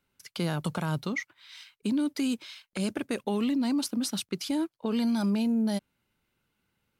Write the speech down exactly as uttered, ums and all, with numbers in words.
και από το κράτος, είναι ότι έπρεπε όλοι να είμαστε μέσα στα σπίτια, όλοι να μην